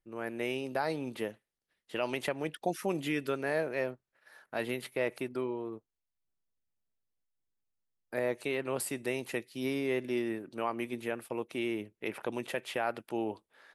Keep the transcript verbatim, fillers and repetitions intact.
não é nem da Índia. Geralmente é muito confundido, né? É, a gente que é aqui do, é que no Ocidente aqui, ele, meu amigo indiano falou que ele fica muito chateado por